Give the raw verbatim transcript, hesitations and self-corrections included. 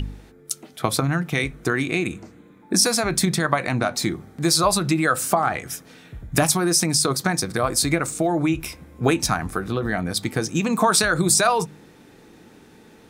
twelve seven hundred K, thirty eighty. This does have a two terabyte M dot two. This is also D D R five. That's why this thing is so expensive. So you get a four week wait time for delivery on this, because even Corsair, who sells